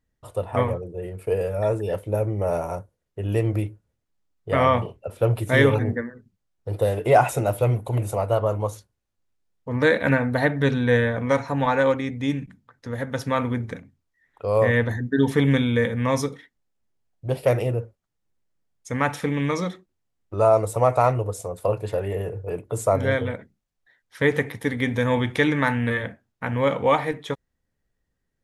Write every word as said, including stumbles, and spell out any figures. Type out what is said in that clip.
اخطر حاجة اه زي في هذه افلام آه، الليمبي، اه. يعني افلام ايوه كتير كان يعني. جميل. انت ايه احسن افلام الكوميدي سمعتها بقى المصري؟ والله انا بحب ال- الله يرحمه علاء ولي الدين، كنت بحب اسمع له جدا. اه. آه، بحب له فيلم ال- الناظر. بيحكي عن ايه ده؟ سمعت فيلم الناظر؟ لا انا سمعت عنه بس ما اتفرجتش عليه، إيه- إيه القصة عن ايه لا طيب؟ لا، فايتك كتير جدا. هو بيتكلم عن عن وا- واحد